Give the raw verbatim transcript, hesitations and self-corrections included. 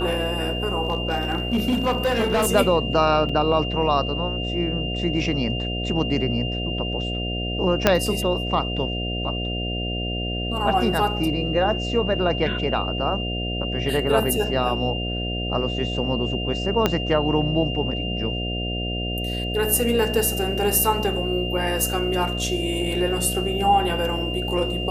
eh, però va bene. Va bene così. Guardato da, dall'altro lato non si, si dice niente, non si può dire niente, tutto a posto, cioè sì, tutto sì. fatto, fatto. No, no, Martina, no, infatti... ti ringrazio per la chiacchierata, fa piacere che Grazie la pensiamo allo stesso modo su queste cose e ti auguro un buon pomeriggio. Grazie mille a te, è stato interessante comunque scambiarci le nostre opinioni, avere un piccolo dibattito